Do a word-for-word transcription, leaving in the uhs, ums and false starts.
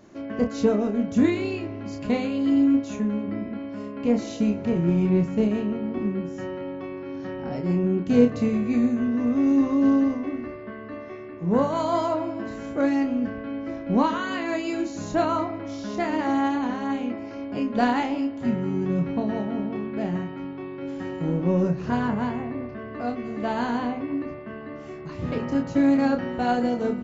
that your dreams came true. Guess she gave you things I didn't give to you. Old friend, why are you so shy? Ain't like you to hold back or hide from the light. I hate to turn up out of the